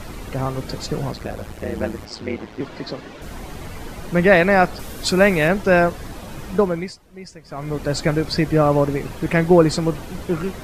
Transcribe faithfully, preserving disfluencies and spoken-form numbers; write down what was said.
Ska han nog sno hans kläder. Det är väldigt smidigt gjort liksom. Men grejen är att så länge inte de är mis- misstänksamma mot dig så kan du i princip göra vad du vill. Du kan gå liksom och